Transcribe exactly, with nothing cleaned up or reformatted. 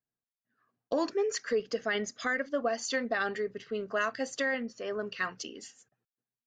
Oldmans Creek defines part of the western boundary between Gloucester and Salem counties.